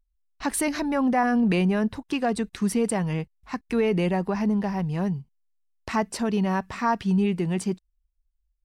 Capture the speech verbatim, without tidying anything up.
학생 한 명당 매년 토끼가죽 두세 장을 학교에 내라고 하는가 하면 파철이나 파 비닐 등을 제출